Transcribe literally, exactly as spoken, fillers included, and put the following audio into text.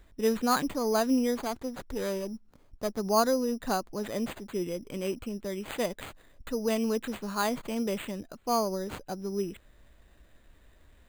It is not until eleven years after this period that the Waterloo Cup was instituted in eighteen thirty-six, to win which is the highest ambition of followers of the Leaf.